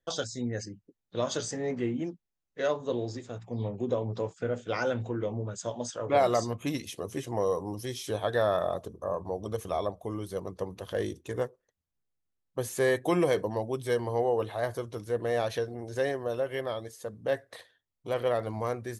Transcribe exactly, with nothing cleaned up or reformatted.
عشر سنين يا سيدي، في العشر سنين الجايين ايه افضل وظيفه هتكون موجوده او متوفره في العالم كله عموما، سواء مصر او غير لا لا، مصر؟ مفيش مفيش مفيش حاجة هتبقى موجودة في العالم كله زي ما انت متخيل كده. بس كله هيبقى موجود زي ما هو، والحياة هتفضل زي ما هي، عشان زي ما لا غنى عن السباك لا غنى عن المهندس.